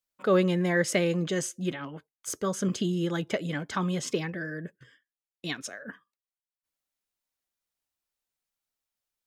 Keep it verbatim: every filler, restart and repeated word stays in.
going in there saying, just, you know, spill some tea, like, t- you know, tell me a standard answer.